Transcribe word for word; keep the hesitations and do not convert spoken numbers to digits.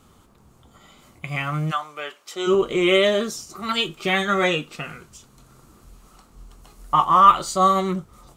And number two is Sonic Generations. An awesome